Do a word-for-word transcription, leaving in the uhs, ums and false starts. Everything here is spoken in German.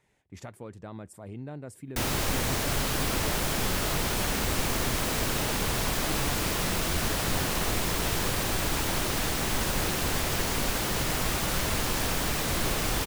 Die Stadt wollte damals verhindern, dass viele Menschen...